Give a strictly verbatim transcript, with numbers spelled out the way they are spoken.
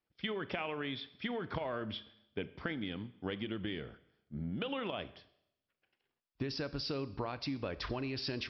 Fewer calories, fewer carbs than premium regular beer. Miller Lite. This episode brought to you by twentieth Century